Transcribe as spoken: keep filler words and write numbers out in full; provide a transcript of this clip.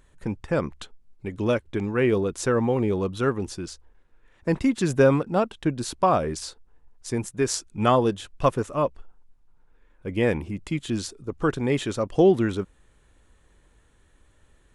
contempt, neglect, and rail at ceremonial observances, and teaches them not to despise, since this knowledge puffeth up. Again, he teaches the pertinacious upholders of